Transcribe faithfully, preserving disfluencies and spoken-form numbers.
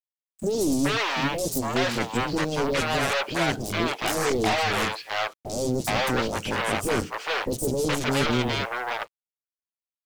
Please visit the Internet website and have all the tutorials for free. For today's video,